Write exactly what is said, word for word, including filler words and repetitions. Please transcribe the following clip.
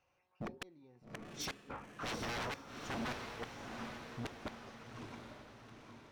The aliens